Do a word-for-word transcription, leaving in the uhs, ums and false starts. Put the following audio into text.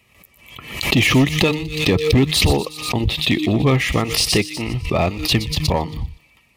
Die Schultern, der Bürzel und die Oberschwanzdecken waren zimtbraun.